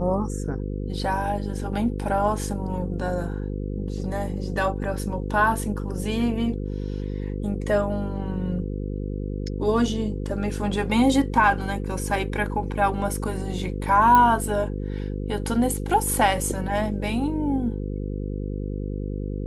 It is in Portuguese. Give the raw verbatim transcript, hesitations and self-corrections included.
Nossa. Já, já sou bem próximo da, de, né, de dar o próximo passo, inclusive. Então, hoje também foi um dia bem agitado, né? Que eu saí para comprar algumas coisas de casa. Eu tô nesse processo, né? Bem